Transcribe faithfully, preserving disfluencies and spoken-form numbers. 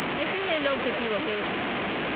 Ese es el objetivo, que